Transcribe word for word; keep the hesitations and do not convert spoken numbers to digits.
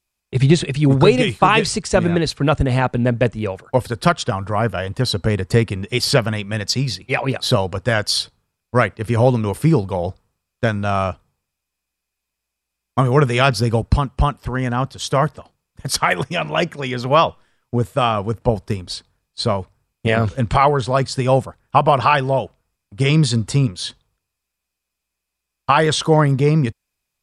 If you just if you well, waited get, five, get, six, seven yeah. minutes for nothing to happen, then bet the over. Or if the touchdown drive, I anticipate it taking eight, seven, eight minutes easy. Yeah, oh yeah. So, but that's right. If you hold them to a field goal, then uh, I mean, what are the odds they go punt, punt, three and out to start though? That's highly unlikely as well with uh, with both teams. So yeah, and, and Powers likes the over. How about high low games and teams? Highest scoring game. You